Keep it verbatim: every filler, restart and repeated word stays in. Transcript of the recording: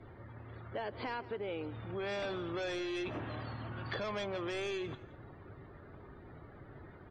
that's happening? With the coming of age